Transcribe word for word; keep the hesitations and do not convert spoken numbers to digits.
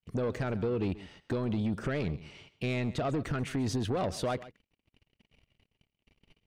no accountability going to Ukraine and to other countries as well. So I